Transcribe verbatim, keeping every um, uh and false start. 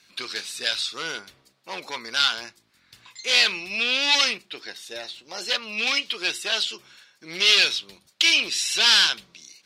Do recesso, hein? Vamos combinar, né? É muito recesso, mas é muito recesso mesmo. Quem sabe